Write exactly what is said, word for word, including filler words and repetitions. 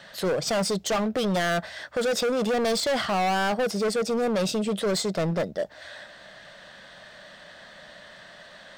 做，像是装病啊，或者说前几天没睡好啊，或直接说今天没兴趣做事等等的。